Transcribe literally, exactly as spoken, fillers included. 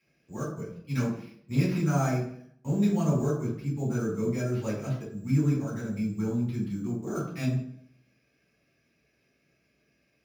work with. You know, Nancy and I only want to work with people that are go-getters like us that really are going to be willing to do the work. And